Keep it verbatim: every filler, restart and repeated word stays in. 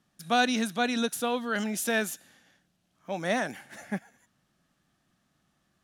His buddy, his buddy looks over him and he says, oh man,